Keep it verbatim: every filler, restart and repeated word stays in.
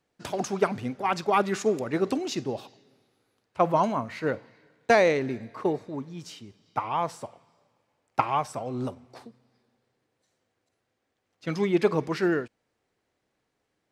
掏出样品，呱唧呱唧说我这个东西多好。他往往是带领客户一起打扫打扫冷库。请注意，这可不是